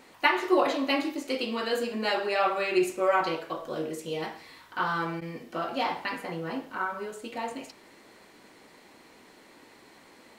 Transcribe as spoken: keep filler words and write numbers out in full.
Thank you for watching, thank you for sticking with us, even though we are really sporadic uploaders here. Um, but yeah, thanks anyway, and we will see you guys next time.